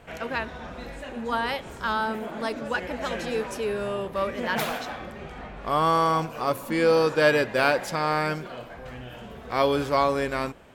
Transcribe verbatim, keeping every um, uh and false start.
Okay. What, um, like, what compelled you to vote in that election? Um, I feel that at that time, I was all in on